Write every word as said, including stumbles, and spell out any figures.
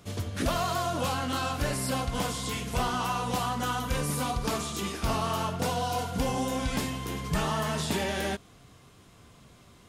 Chwała na wysokości, chwała na wysokości, a pokój na ziemi.